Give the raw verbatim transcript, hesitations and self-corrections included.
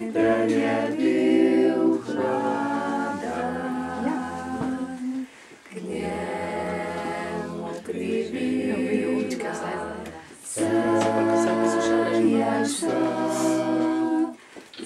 nie układam, k niemu krivička, celý ja som.